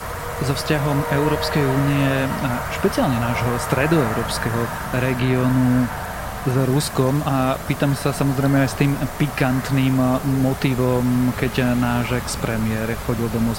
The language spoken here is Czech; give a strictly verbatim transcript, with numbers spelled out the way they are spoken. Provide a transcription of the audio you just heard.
So vzťahom Európskej únie a špeciálne nášho stredoeurópskeho regiónu s Ruskom a pýtam sa samozrejme aj s tým pikantným motivom, keď náš ex-premiér chodil domov